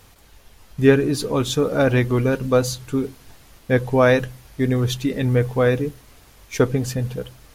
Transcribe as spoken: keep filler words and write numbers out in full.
There is also a regular bus to Macquarie University and Macquarie Shopping Centre.